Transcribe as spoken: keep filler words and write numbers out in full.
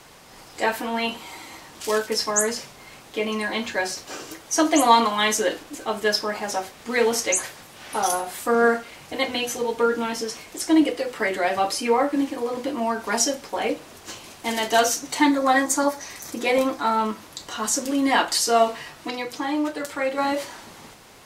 definitely work as far as getting their interest. Something along the lines of, the, of this where it has a realistic uh, fur and it makes little bird noises. It's going to get their prey drive up, so you are going to get a little bit more aggressive play. And that does tend to lend itself to getting um, possibly napped. So when you're playing with their prey drive,